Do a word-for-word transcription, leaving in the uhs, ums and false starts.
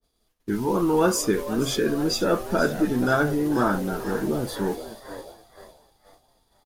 Yvonne Uwase umusheri mushya wa Padiri Nahimana bari basohokanye.